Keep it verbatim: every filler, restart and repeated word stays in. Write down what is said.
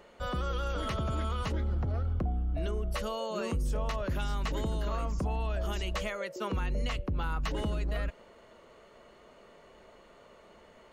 New toys, New toys. Convoys, Convoys. Hundred carats on my neck, my boy. That